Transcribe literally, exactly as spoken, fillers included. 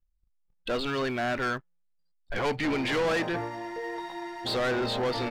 Doesn't really matter. I hope you enjoyed. Sorry this wasn't